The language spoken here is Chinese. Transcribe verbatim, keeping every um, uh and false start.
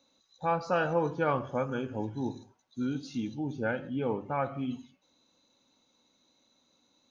他赛后向传媒投诉，指起步前已有大批